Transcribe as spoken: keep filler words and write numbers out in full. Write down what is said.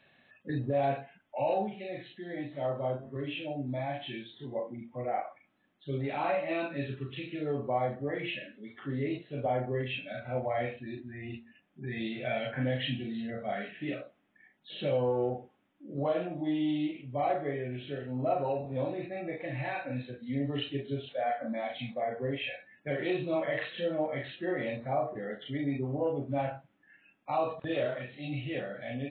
is that all we can experience are vibrational matches to what we put out. So the I am is a particular vibration. It creates the vibration. That's how why it's the, the, the uh, connection to the unified field. So when we vibrate at a certain level, the only thing that can happen is that the universe gives us back a matching vibration. There is no external experience out there. It's really, the world is not out there, it's in here. And